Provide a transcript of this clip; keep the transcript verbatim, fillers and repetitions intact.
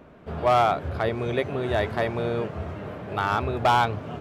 ว่าใครมือเล็กมือใหญ่ใครมือหนามือบาง